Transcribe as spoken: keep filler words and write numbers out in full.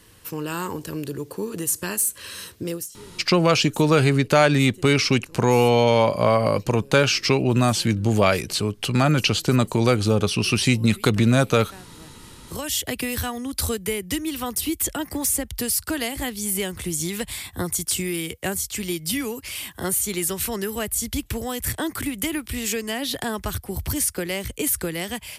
Що ваші колеги в Італії пишуть про, про те, що у нас відбувається? От у мене частина колег зараз у сусідніх кабінетах. Roche accueillera en outre dès deux mille vingt-huit un concept scolaire à visée inclusive intitulé, intitulé Duo. Ainsi, les enfants neuroatypiques pourront être inclus dès le plus jeune âge à un parcours préscolaire et scolaire.